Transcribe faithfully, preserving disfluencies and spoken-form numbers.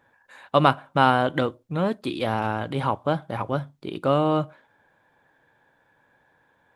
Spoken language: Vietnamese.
Ơ, mà mà đợt đó chị, à, đi học á, đại học á, chị có